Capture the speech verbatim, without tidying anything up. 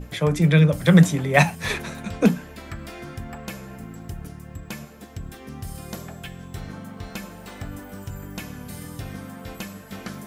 时候竞争怎么这么激烈？